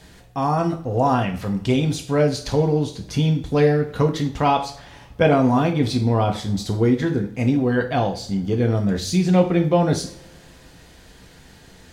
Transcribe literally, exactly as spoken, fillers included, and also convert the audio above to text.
online. From game spreads, totals, to team player, coaching props, BetOnline gives you more options to wager than anywhere else. You can get in on their season opening bonus